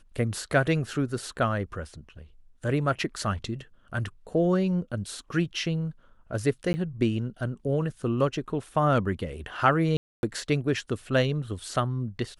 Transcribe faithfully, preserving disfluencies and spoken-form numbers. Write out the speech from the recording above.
came scudding through the sky presently, very much excited, and cawing and screeching as if they had been an ornithological fire brigade hurrying to extinguish the flames of some distant